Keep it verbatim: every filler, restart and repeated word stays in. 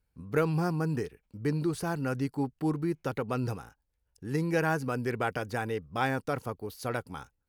ब्रह्मा मन्दिर बिन्दुसार नदीको पूर्वी तटबन्धमा लिङ्गराज मन्दिरबाट जाने बायाँतर्फको सडकमा